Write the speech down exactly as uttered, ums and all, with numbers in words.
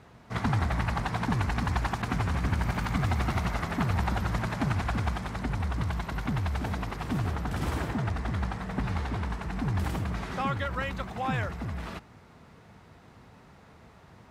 Target range acquired.